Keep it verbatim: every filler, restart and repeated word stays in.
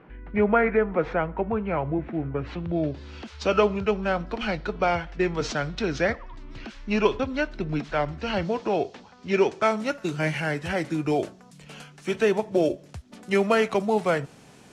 Nhiều mây, đêm và sáng có mưa nhỏ, mưa phùn và sương mù. Gió đông đến đông nam cấp hai, cấp ba, đêm và sáng trời rét. Nhiệt độ thấp nhất từ mười tám tới hai mươi mốt độ, nhiệt độ cao nhất từ hai mươi hai tới hai mươi tư độ. Phía Tây Bắc Bộ, nhiều mây có mưa vài